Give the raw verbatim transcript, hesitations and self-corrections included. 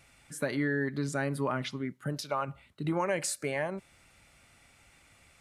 that your designs will actually be printed on. Did you want to expand?